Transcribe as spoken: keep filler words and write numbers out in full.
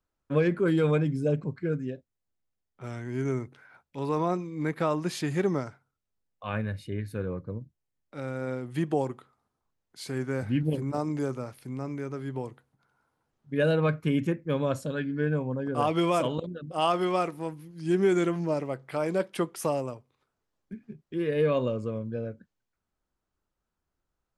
Havaya koyuyorum hani güzel kokuyor diye. Aynen. O zaman ne kaldı? Şehir mi? Aynen şehir söyle bakalım. Ee, Viborg. Şeyde Viborg. Finlandiya'da. Finlandiya'da Viborg. Birader bak teyit etmiyorum ha sana güveniyorum ona göre. Abi var. Sallamıyorum. Abi var. Bu- Yemin ederim var. Bak kaynak çok sağlam. İyi eyvallah o zaman birader.